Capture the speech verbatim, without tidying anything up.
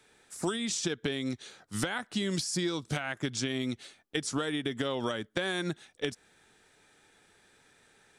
free shipping, vacuum sealed packaging. It's ready to go right then. It's